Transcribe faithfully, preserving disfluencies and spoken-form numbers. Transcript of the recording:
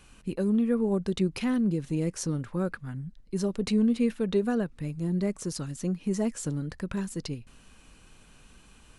The only reward that you can give the excellent workman is opportunity for developing and exercising his excellent capacity.